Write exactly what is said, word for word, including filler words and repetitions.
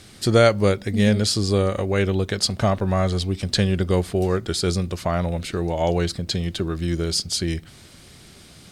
to that. But again, mm-hmm. this is a, a way to look at some compromise as we continue to go forward. This isn't the final. I'm sure we'll always continue to review this and see